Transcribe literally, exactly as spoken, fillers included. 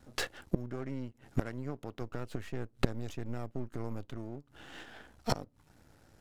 údolí Vraního potoka, což je téměř jedna a půl kilometru. A